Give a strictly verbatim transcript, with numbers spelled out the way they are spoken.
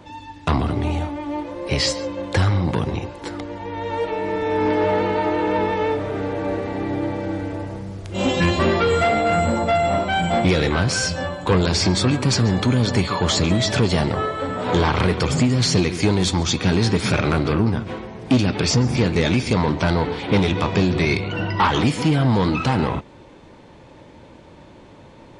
Amor mío, es tan bonito. Y además, con las insólitas aventuras de José Luis Troyano, las retorcidas selecciones musicales de Fernando Luna y la presencia de Alicia Montano en el papel de Alicia Montano.